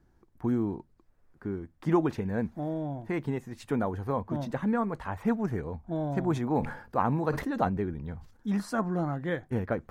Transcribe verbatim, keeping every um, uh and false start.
보유 그 기록을 재는 어. 세계 기네스 직접 나오셔서 그 어. 진짜 한 명 한 명 다 세보세요. 어. 세보시고 또 안무가 틀려도 안 되거든요. 일사불란하게. 예, 그러니까